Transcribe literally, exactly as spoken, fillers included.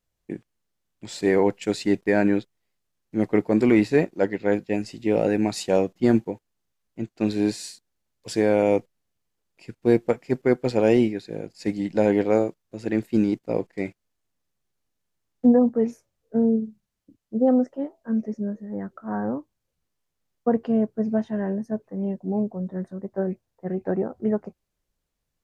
eh, no sé, ocho, siete años. Y me acuerdo cuando lo hice, la guerra ya en sí lleva demasiado tiempo. Entonces, o sea, ¿qué puede, pa- qué puede pasar ahí? O sea, seguir, ¿la guerra va a ser infinita o qué? No, pues mm, digamos que antes no se había acabado porque pues Bashar al-Assad tenía como un control sobre todo el territorio y lo que